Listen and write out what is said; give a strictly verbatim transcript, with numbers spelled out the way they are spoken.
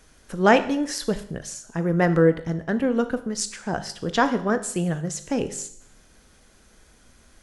With lightning swiftness, I remembered an underlook of mistrust which I had once seen on his face.